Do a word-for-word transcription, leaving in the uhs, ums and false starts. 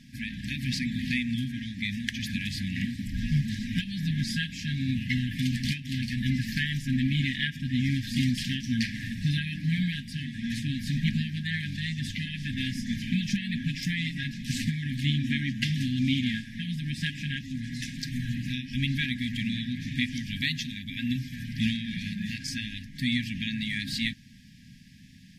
Every single time, the overall game, not just the wrestling. How was the reception uh, from the public and, and the fans and the media after the U F C in Scotland? Because I remember some, some people over there, and they described it as we were trying to portray that the sport of being very brutal in the media. How was the reception afterwards? Uh, I mean, very good. You know, the local papers. Eventually, I got in them. You know, uh, that's uh, two years I've been in the U F C.